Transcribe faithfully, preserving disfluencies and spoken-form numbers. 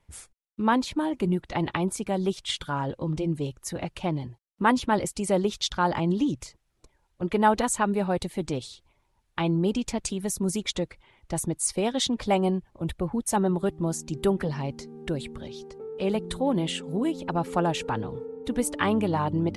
Manchmal genügt ein einziger Lichtstrahl, um den Weg zu erkennen. Manchmal ist dieser Lichtstrahl ein Lied. Und genau das haben wir heute für dich. Ein meditatives Musikstück, das mit sphärischen Klängen und behutsamem Rhythmus die Dunkelheit durchbricht. Elektronisch, ruhig, aber voller Spannung. Du bist eingeladen, mit